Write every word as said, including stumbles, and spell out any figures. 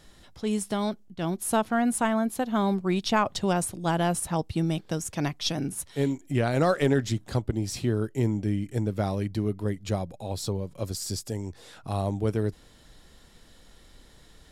Please don't don't suffer in silence at home. Reach out to us. Let us help you make those connections. And yeah, and our energy companies here in the in the Valley do a great job also of, of assisting, um, whether it's